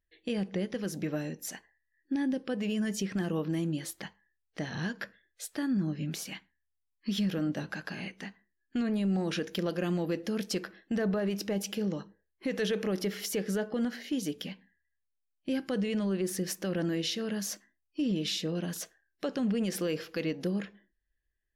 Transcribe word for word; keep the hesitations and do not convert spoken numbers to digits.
И от этого сбиваются. Надо подвинуть их на ровное место. Так, становимся. Ерунда какая-то. Ну не может килограммовый тортик добавить пять кило. Это же против всех законов физики. Я подвинула весы в сторону еще раз и еще раз. Потом вынесла их в коридор.